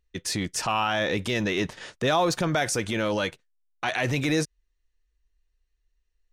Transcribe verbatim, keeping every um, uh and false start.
to tie again. They it, they always come back. It's like, you know, like I, I think it is